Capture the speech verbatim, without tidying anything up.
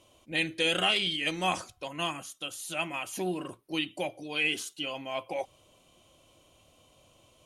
Nende raiemaht on aastas sama suur kui kogu Eesti oma kokku.